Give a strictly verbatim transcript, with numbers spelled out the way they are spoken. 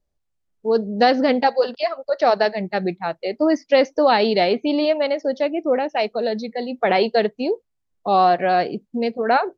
वो दस घंटा बोल के हमको चौदह घंटा बिठाते हैं, तो स्ट्रेस तो आ ही रहा है। इसीलिए मैंने सोचा कि थोड़ा साइकोलॉजिकली पढ़ाई करती हूँ और अ, इसमें थोड़ा